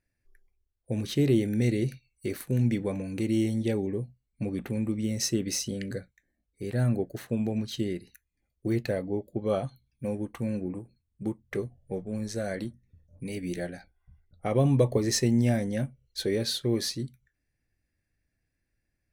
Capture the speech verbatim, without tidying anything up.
Omuceere y'emmere efumbibwa mu ngeri ey'enjawulo mu bitundu by'ensi ebisinga era ng'okufumba omuceere weetaaga okuba n'obutungulu, butto, obunzaali n'ebirala. Abamu bakozesa ennyaanya, soya soosi